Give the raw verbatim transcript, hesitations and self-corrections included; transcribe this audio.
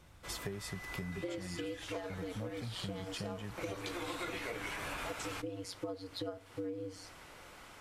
Let's face it, can be changed, but nothing can be changed. It means positive freeze.